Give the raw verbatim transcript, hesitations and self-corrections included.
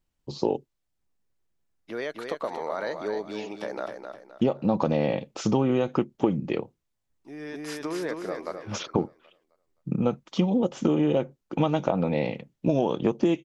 そう。予約とかもあれ曜日みたいな。いや、なんかね、都度予約っぽいんだよ。えー、都度予約なんだね。そう。な基本は都度予約、まあなんかあのね、もう予定